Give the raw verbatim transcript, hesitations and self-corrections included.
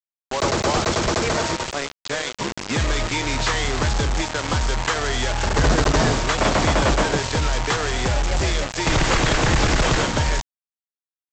What a watch. Plain Jane. Yamagini chain. Rest in peace to my superior. Very last link of me the village in Liberia. T M C.